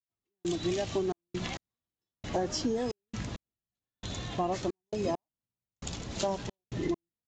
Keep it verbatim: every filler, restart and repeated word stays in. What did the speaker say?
Magbili ako ng uh, chill para sa mamaya. Tapos